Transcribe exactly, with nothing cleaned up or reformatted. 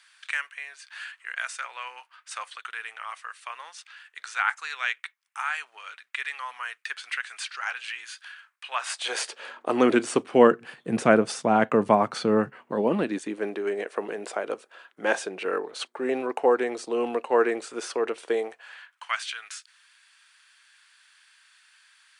campaigns, your S L O, self-liquidating offer funnels, exactly like I would, getting all my tips and tricks and strategies, plus just unlimited support inside of Slack or Voxer, or one lady's even doing it from inside of Messenger, screen recordings, Loom recordings, this sort of thing, questions.